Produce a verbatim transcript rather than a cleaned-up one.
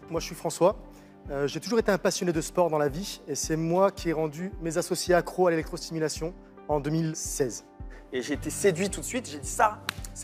Moi, je suis François. Euh, j'ai toujours été un passionné de sport dans la vie et c'est moi qui ai rendu mes associés accros à l'électrostimulation en deux mille seize. Et j'ai été séduit tout de suite, j'ai dit ça,